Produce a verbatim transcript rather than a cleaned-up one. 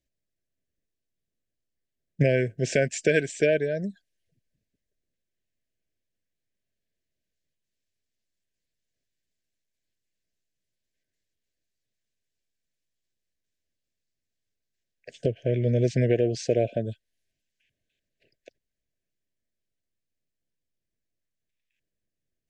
ايوه بس يعني تستاهل السعر يعني. طب حلو، انا لازم اجربه الصراحة ده.